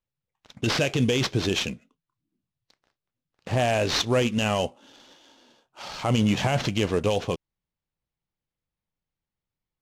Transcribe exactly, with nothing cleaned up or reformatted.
The second base position has right now, I mean, you have to give Rodolfo